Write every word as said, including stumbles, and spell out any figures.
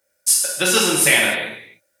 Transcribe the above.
This is insanity.